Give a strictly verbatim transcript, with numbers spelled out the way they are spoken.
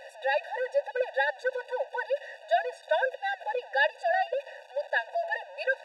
driver ଯେତେବେଳେ ରାଜପଥ ଉପରେ ଜଣେ ଷ୍ଟଣ୍ଟମ୍ୟାନ୍ ପରି ଗାଡ଼ି ଚଳାଇଲେ ମୁଁ ତାଙ୍କ ଉପରେ ବିରକ୍ତ